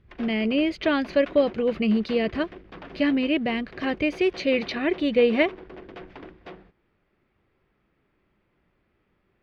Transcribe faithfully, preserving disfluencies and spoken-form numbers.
मैंने इस ट्रांसफ़र को अप्रूव नहीं किया था। क्या मेरे बैंक खाते से छेड़छाड़ की गई है?